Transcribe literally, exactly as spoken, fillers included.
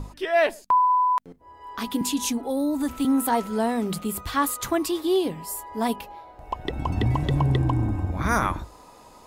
Kiss! I can teach you all the things I've learned these past twenty years, like... Wow.